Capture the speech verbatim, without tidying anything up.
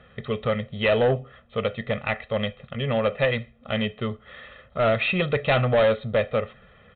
it will turn it yellow so that you can act on it, and you know that, hey, I need to uh, shield the CAN wires better.